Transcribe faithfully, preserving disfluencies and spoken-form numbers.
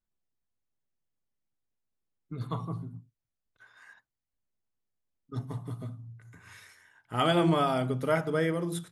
عامل لما كنت رايح دبي برضه،